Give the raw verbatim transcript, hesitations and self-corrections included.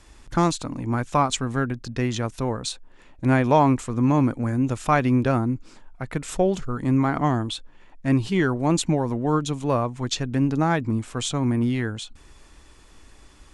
Constantly my thoughts reverted to Dejah Thoris, and I longed for the moment when, the fighting done, I could fold her in my arms, and hear once more the words of love which had been denied me for so many years.